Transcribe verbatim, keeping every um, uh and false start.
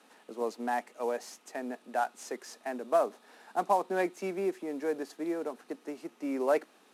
as well as Mac O S ten point six and above. I'm Paul with Newegg T V. If you enjoyed this video, don't forget to hit the like